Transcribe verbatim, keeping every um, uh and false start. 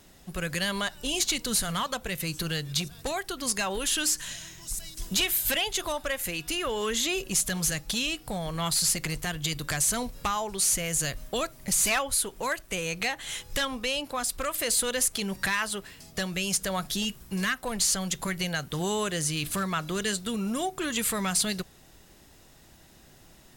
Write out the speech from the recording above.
Um programa institucional da Prefeitura de Porto dos Gaúchos, de frente com o prefeito. E hoje estamos aqui com o nosso secretário de Educação, Paulo César Or- Celso Ortega, também com as professoras que, no caso, também estão aqui na condição de coordenadoras e formadoras do Núcleo de Formação Educacional